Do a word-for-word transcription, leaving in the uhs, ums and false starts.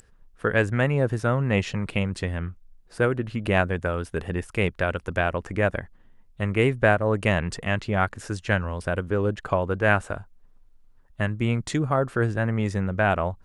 For as many of his own nation came to him, so did he gather those that had escaped out of the battle together, and gave battle again to Antiochus's generals at a village called Adasa. And being too hard for his enemies in the battle,